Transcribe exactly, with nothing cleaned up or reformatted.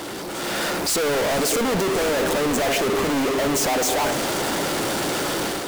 So uh, distributed deep learning claims is actually pretty unsatisfactory.